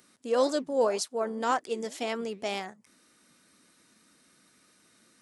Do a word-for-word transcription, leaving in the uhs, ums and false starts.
The older boys were not in the family band.